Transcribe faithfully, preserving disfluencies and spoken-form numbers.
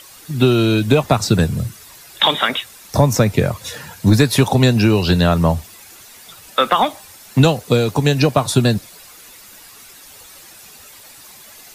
de, d'heures par semaine? trente-cinq. trente-cinq heures. Vous êtes sur combien de jours généralement? euh, Par an? Non, euh, combien de jours par semaine?